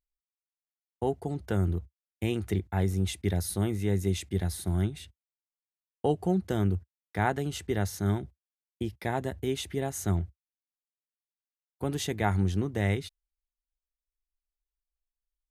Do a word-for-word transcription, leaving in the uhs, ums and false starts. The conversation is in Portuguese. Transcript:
ou contando entre as inspirações e as expirações, ou contando cada inspiração e cada expiração. Quando chegarmos no dez,